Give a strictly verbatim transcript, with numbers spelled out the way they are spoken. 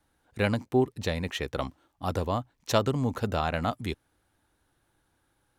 രണക്പൂർ ജൈന ക്ഷേത്രം അഥവാ ചതുർമുഖ ധാരണ വി